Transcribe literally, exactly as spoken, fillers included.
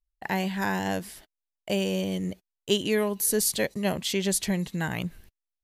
I have an eight-year-old sister. No, she just turned nine.